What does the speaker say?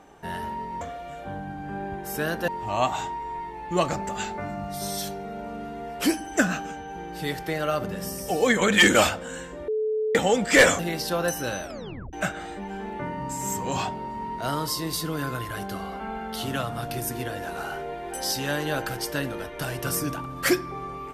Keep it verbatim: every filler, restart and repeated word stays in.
さて。ああ、わかった。フィフティーンラブです。おいおい、龍が。本気よ。必勝です。そう。安心しろ、八神ライト。キラー負けず嫌いだが、試合には勝ちたいのが大多数だ。